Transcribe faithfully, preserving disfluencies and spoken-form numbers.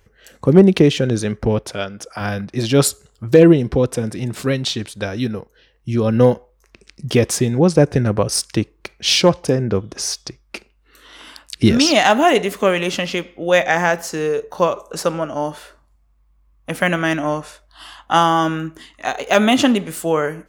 Communication is important, and it's just very important in friendships that, you know, you are not getting, what's that thing about stick? Short end of the stick. Yes. Me, I've had a difficult relationship where I had to cut someone off, a friend of mine off. Um, I, I mentioned it before.